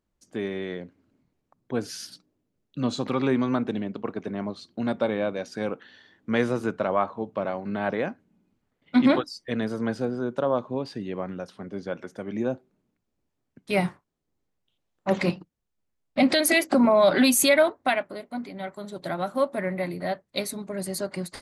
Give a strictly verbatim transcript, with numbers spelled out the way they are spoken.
Este, pues nosotros le dimos mantenimiento porque teníamos una tarea de hacer mesas de trabajo para un área y Ujú, pues en esas mesas de trabajo se llevan las fuentes de alta estabilidad. ya, ok. Entonces, como lo hicieron para poder continuar con su trabajo, pero en realidad es un proceso que